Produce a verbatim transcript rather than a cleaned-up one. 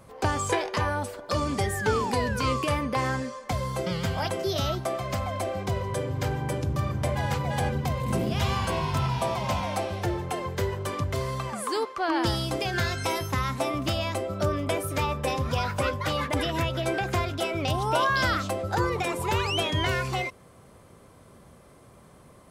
Passe auf und es wird gut gehen dann. Okay. Yeah! Super! Mit dem Auto fahren wir und das Wetter gefällt mir. Die Regeln befolgen möchte ich und das Wetter machen.